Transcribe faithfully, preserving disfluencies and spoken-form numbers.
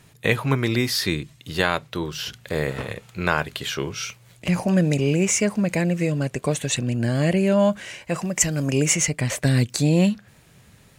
Έχουμε μιλήσει για τους ε, νάρκισσους. Έχουμε μιλήσει, έχουμε κάνει βιωματικό στο σεμινάριο, έχουμε ξαναμιλήσει σε καστάκι.